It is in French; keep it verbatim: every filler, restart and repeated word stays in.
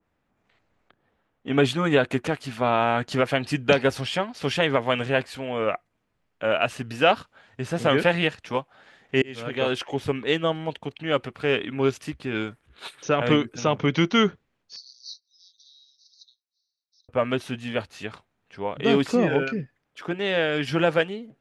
Imaginons, il y a quelqu'un qui va, qui va faire une petite blague à son chien. Son chien, il va avoir une réaction euh, euh, assez bizarre. Et ça, ça va me Ok, faire rire, tu vois. Et je regarde, d'accord. je consomme énormément de contenu à peu près humoristique euh, C'est un avec peu, c'est un peu teuteux. ça permet de se divertir, tu vois. Et aussi, D'accord, euh, ok. tu connais euh, Joe Lavani?